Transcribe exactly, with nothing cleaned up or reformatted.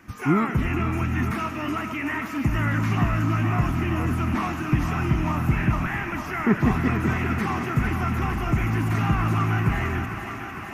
Mm. Hit him with this double like an action stir. Flowing like most people supposedly show you on film. Amateur. Culture, culture, face on culture, bitches go.